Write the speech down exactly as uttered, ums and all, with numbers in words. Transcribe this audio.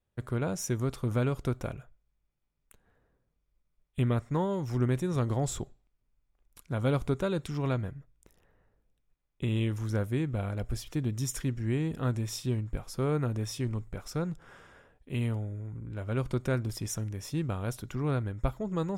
que là, c'est votre valeur totale. Et maintenant, vous le mettez dans un grand seau. La valeur totale est toujours la même. Et vous avez bah, la possibilité de distribuer un déci à une personne, un déci à une autre personne, et on, la valeur totale de ces cinq décis bah, reste toujours la même. Par contre, maintenant,